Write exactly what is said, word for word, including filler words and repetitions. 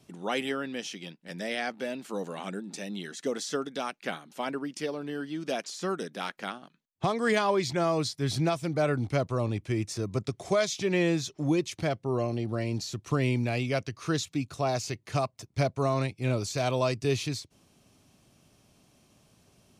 right here in Michigan, and they have been for over one hundred ten years. Go to Serta dot com. Find a retailer near you. That's Serta dot com. Hungry Howie's knows there's nothing better than pepperoni pizza, but the question is, which pepperoni reigns supreme? Now, you got the crispy, classic cupped pepperoni, you know, the satellite dishes.